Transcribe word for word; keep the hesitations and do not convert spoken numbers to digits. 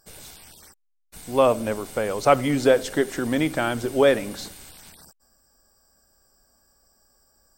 Love never fails. I've used that scripture many times at weddings.